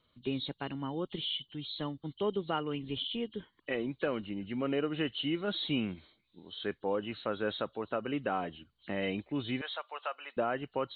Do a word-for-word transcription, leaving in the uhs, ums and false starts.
para uma outra instituição com todo o valor investido? É, então, Dini, de maneira objetiva, sim. Você pode fazer essa portabilidade. É, inclusive, essa portabilidade pode